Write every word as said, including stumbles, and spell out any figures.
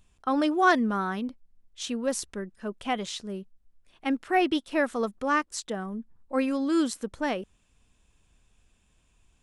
"Only one, mind," she whispered coquettishly. "And pray be careful of Blackstone, or you'll lose the place."